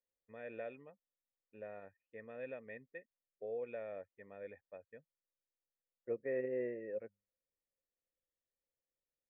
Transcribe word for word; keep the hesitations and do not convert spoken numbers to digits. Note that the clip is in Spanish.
gema del alma, la gema de la mente o la gema del espacio. Creo que